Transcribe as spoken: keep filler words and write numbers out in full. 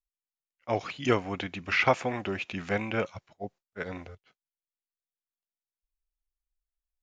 Auch hier wurde die Beschaffung durch die Wende abrupt beendet.